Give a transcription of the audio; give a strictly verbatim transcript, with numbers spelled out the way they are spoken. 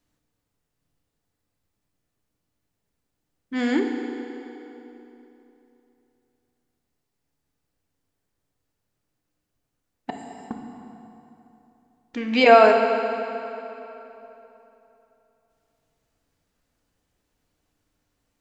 امم. الفي ار.